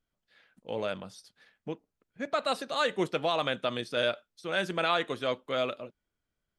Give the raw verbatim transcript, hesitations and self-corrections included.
olemassa. Mutta hypätään sitten aikuisten valmentamiseen. Sun ensimmäinen aikuisjoukko